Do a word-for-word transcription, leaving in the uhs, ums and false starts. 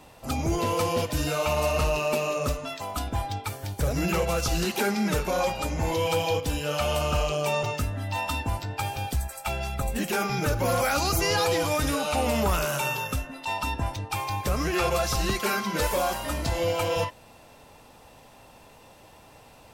kumobia kanuyo bachike mmepa kumobia ike mmepa welusi adigonyu kumwa kanuyo bachike mmepa kumobia